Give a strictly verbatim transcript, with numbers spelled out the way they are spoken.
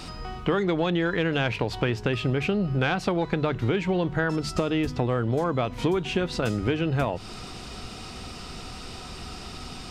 During the one-year International Space Station mission, NASA will conduct visual impairment studies to learn more about fluid shifts and vision health.